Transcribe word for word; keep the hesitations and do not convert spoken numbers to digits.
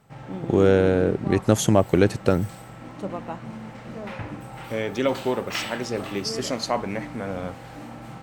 امم. وبيتنافسوا مع الكليات التانية. تبقى. آه، دي لو كورة، بس حاجة زي البلاي ستيشن صعب ان احنا